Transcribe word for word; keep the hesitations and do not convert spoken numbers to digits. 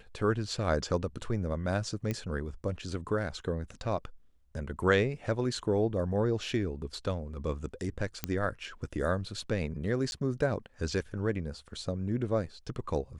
turreted sides held up between them a mass of masonry with bunches of grass growing at the top, and a gray, heavily scrolled armorial shield of stone above the apex of the arch, with the arms of Spain nearly smoothed out as if in readiness for some new device typical of